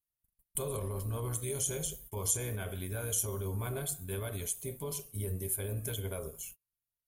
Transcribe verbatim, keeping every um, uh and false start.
Todos los nuevos dioses poseen habilidades sobrehumanas de varios tipos y en diferentes grados.